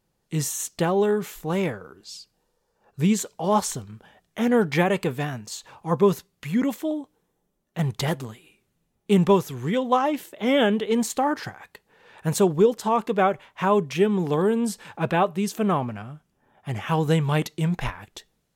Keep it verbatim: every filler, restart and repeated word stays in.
is stellar flares. These awesome, energetic events are both beautiful and deadly, in both real life and in Star Trek. And so we'll talk about how Jim learns about these phenomena and how they might impact